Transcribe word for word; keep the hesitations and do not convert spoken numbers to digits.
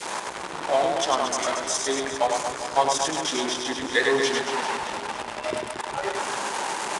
All towns are in a state of constant change due to erosion.